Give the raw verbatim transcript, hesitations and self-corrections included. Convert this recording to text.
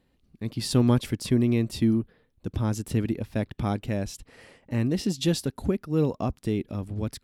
Thank you so much for tuning into the Positivity Effect podcast. And this is just a quick little update of what's